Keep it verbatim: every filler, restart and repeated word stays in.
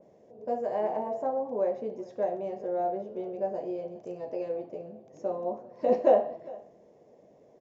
Because I, I have someone who actually described me as a rubbish bin because I eat anything, I take everything. So